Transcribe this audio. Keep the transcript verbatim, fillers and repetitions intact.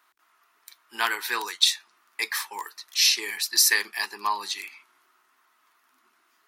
Another village, Ickford, shares the same etymology.